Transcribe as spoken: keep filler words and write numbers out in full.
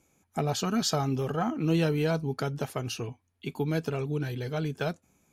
Aleshores a Andorra no hi havia advocat defensor i cometre alguna il·legalitat